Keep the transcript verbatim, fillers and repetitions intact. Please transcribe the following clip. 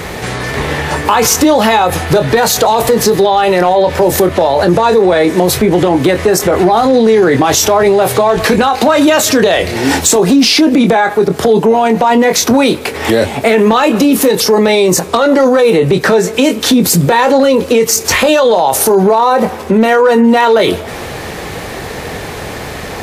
I still have the best offensive line in all of pro football. And by the way, most people don't get this, but Ronald Leary, my starting left guard, could not play yesterday. So he should be back with a pulled groin by next week. Yeah. And my defense remains underrated because it keeps battling its tail off for Rod Marinelli.